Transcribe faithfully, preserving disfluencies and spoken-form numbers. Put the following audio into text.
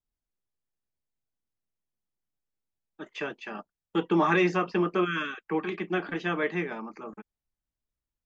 अच्छा अच्छा। तो तुम्हारे हिसाब से मतलब टोटल कितना खर्चा बैठेगा मतलब?